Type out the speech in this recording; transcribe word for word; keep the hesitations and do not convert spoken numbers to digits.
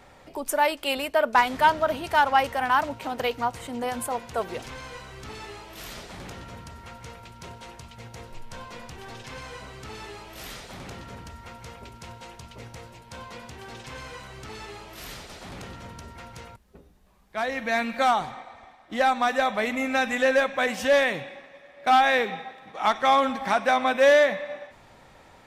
कुचराई केली तर बँकांवरही कारवाई करणार, मुख्यमंत्री एकनाथ शिंदे यांचं वक्तव्य. काही बँका या माझ्या बहिणींना दिलेले पैसे काय अकाउंट खात्यामध्ये